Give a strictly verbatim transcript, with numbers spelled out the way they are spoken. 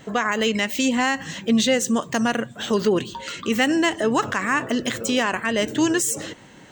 علينا فيها إنجاز مؤتمر حضوري. إذن وقع الاختيار على تونس